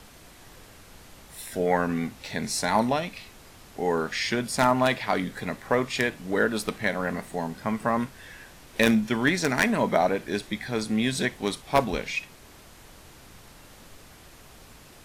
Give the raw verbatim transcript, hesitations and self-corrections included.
form can sound like, or should sound like, how you can approach it, where does the panorama form come from. And the reason I know about it is because music was published.